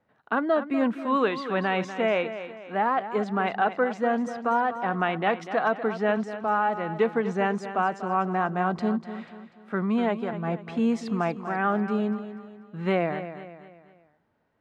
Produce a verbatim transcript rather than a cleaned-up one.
I'm not being foolish when I say that is my upper Zen spot and my next to upper Zen spot and different Zen spots along that mountain. For me, I get my peace, my grounding there.